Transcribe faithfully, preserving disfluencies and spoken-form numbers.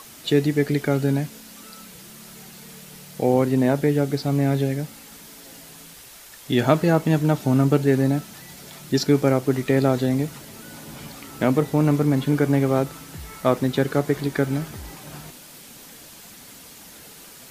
चेदी पे क्लिक कर देना है और ये नया पेज आपके सामने आ जाएगा। यहाँ पे आपने अपना फ़ोन नंबर दे देना है जिसके ऊपर आपको डिटेल आ जाएंगे। यहाँ पर फ़ोन नंबर मेंशन करने के बाद आपने चरखा पे क्लिक करना है।